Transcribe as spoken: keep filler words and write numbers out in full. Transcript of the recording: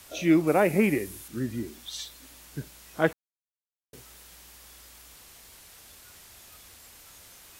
you, but I hated reviews. I